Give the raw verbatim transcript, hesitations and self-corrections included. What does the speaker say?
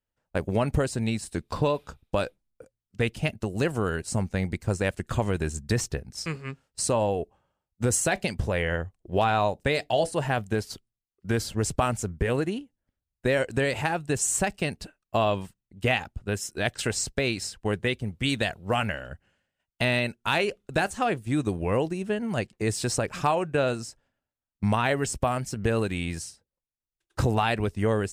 Like one person needs to cook, but they can't deliver something because they have to cover this distance. Mm-hmm. So the second player, while they also have this this responsibility, they they have this second of gap, this extra space where they can be that runner. And I that's how I view the world even. Like, it's just like, how does my responsibilities collide with your